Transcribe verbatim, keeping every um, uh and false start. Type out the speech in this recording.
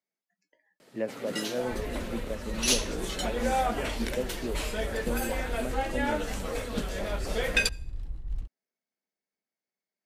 Las variedades ricas en hierro, magnesio y calcio son las más comunes.